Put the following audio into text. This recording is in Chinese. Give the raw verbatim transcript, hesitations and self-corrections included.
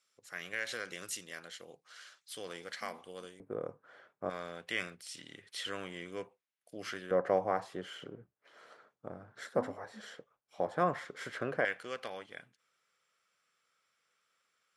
反正应该是在零几年的时候做了一个差不多的一个呃电影集，其中有一个故事就叫《朝花夕拾》，呃，是叫《朝花夕拾》，好像是是陈凯歌导演。